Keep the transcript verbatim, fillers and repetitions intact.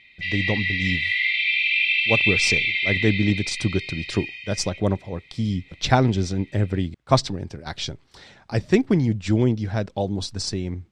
they don't believe what we're saying. Like they believe it's too good to be true. That's like one of our key challenges in every customer interaction. I think when you joined, you had almost the same